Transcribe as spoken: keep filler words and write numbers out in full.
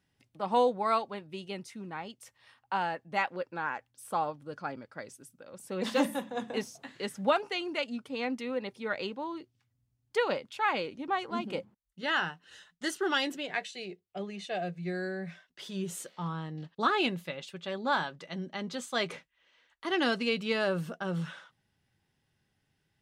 the whole world went vegan tonight, uh, that would not solve the climate crisis, though. So it's just it's it's one thing that you can do, and if you're able, do it. Try it. You might like mm-hmm. it. Yeah. This reminds me, actually, Alicia, of your piece on lionfish, which I loved, and and just like, I don't know, the idea of of